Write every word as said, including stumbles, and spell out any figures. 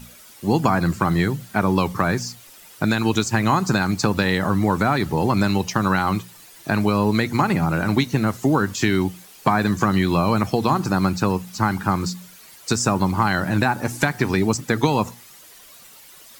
We'll buy them from you at a low price, and then we'll just hang on to them till they are more valuable, and then we'll turn around and we'll make money on it. And we can afford to buy them from you low and hold on to them until time comes to sell them higher. And that effectively was their goal of